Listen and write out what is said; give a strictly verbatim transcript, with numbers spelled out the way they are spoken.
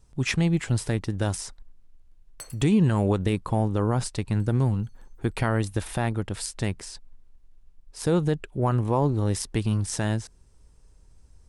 which may be translated thus: Do you know what they call the rustic in the moon, who carries the faggot of sticks? So that one vulgarly speaking says,